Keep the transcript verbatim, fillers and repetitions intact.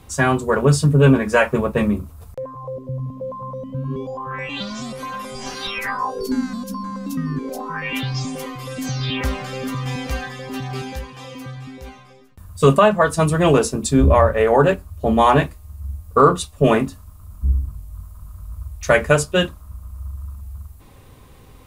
sounds, where to listen for them, and exactly what they mean. So the five heart sounds we're going to listen to are aortic, pulmonic, Erb's point, tricuspid,